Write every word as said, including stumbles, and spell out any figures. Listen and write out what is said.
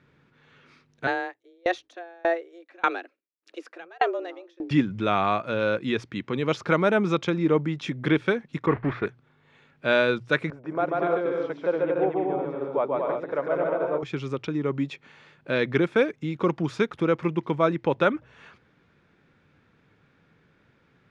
I jeszcze i Kramer. I z Kramerem był największy deal dla E S P, ponieważ z Kramerem zaczęli robić gryfy i korpusy. E, tak jak z Dimarciem nie było dokładnie, tak z Kramerem okazało się, że zaczęli robić e, gryfy i korpusy, które produkowali potem